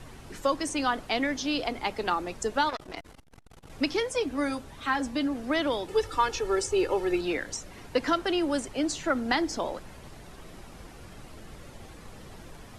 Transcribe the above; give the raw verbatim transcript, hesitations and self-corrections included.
focusing on energy and economic development. McKinsey Group has been riddled with controversy over the years. The company was instrumental